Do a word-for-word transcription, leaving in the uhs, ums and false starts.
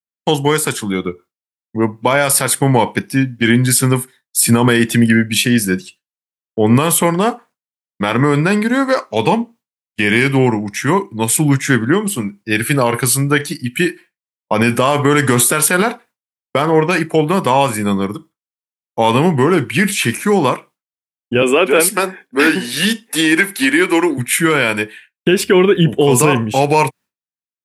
toz boya saçılıyordu. Bayağı saçma muhabbetti. Birinci sınıf sinema eğitimi gibi bir şey izledik. Ondan sonra mermi önden giriyor ve adam geriye doğru uçuyor. Nasıl uçuyor biliyor musun? Herifin arkasındaki ipi hani daha böyle gösterseler ben orada ip olduğuna daha az inanırdım. Adamı böyle bir çekiyorlar. Ya zaten resmen böyle yiğit diye herif geriye doğru uçuyor yani. Keşke orada ip o olsaymış. Abart